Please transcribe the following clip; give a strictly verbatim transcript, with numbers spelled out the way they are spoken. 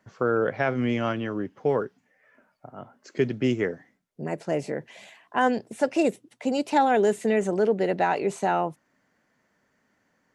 for having me on your report. Uh, it's good to be here. My pleasure. Um, so Keith, can you tell our listeners a little bit about yourself?